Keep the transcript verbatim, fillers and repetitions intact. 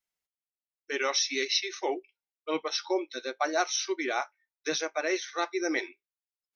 Però si així fou, el vescomte de Pallars Sobirà desapareix ràpidament.